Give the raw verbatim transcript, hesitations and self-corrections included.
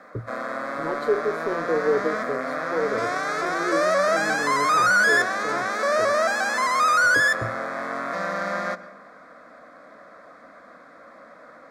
Much of the sandalwood is exported and used in the manufacture of plastics.